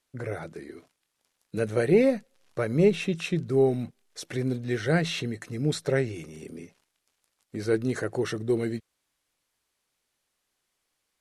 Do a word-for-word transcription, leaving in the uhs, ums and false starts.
градою. На дворе помещичий дом с принадлежащими к нему строениями. Из одних окошек дома